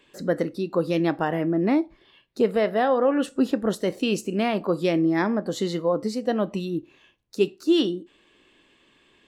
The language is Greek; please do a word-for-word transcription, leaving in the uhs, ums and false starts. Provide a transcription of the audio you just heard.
Στην πατρική οικογένεια παρέμενε και βέβαια ο ρόλος που είχε προσθεθεί στη νέα οικογένεια με το σύζυγό της ήταν ότι και εκεί